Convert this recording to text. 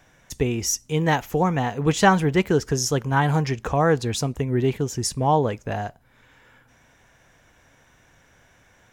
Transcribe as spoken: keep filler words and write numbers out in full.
space in that format, which sounds ridiculous because it's like nine hundred cards or something ridiculously small like that.